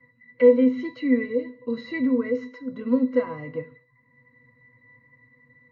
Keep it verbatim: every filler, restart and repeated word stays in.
Elle est située au sud-ouest de Montague.